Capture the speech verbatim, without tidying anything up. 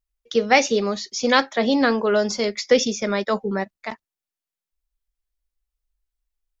tekkiv väsimus Sinatra hinnangul on see üks tõsisemaid ohumärke.